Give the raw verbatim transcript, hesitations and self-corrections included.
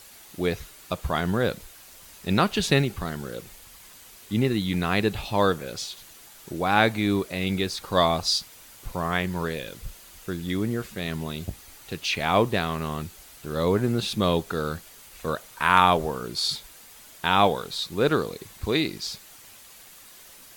with a prime rib. And not just any prime rib. You need a United Harvest Wagyu Angus Cross prime rib for you and your family to chow down on, throw it in the smoker for hours. Hours, literally, please.